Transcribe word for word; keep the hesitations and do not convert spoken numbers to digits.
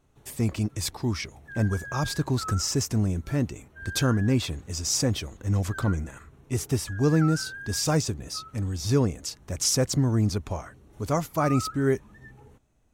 Thinking is crucial, and with obstacles consistently impending, determination is essential in overcoming them. It's this willingness, decisiveness, and resilience that sets Marines apart. With our fighting spirit,